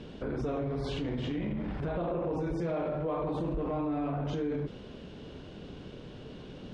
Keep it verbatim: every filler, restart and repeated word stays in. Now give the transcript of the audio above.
zawód śmieci. Taka propozycja była konsultowana, czy